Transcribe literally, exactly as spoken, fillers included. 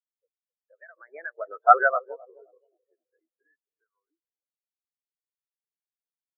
Pero mañana cuando salga la foto,